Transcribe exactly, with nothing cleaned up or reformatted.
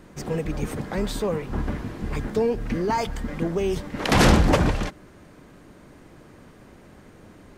It's gonna be different. I'm sorry. I don't like the way